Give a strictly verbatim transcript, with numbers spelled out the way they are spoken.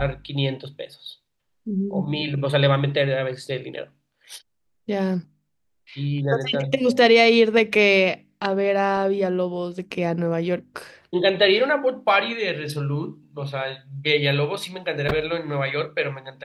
quinientos pesos o mil, o sea, le va a meter a veces el dinero. Ya. Y la neta, ¿Te gustaría ir de que a ver a Villalobos de que a Nueva York? me encantaría ir a una board party de Resolute, o sea, Villalobos sí me encantaría verlo en Nueva York, pero me encantaría